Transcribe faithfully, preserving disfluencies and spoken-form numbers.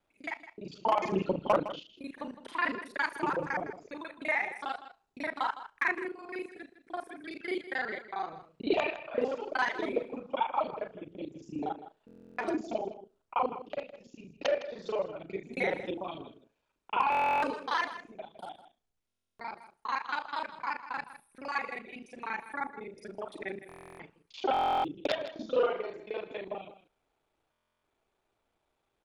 Yeah. He's fast, he can punch. He can punch, that's what happens. So, yeah, so, yeah, but Andrew Maurice could possibly beat Derek Carr. Yeah, it's likely. I would definitely pay to see that. And so, I would get to see Derek Chisora against Derek Carr. I I see that fight. I I I I fly them into my family to watch them. Derek Chisora against Derek Carr.